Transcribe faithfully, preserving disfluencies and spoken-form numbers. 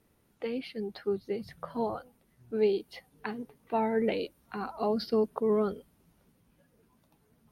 In addition to this corn, wheat and barley are also grown.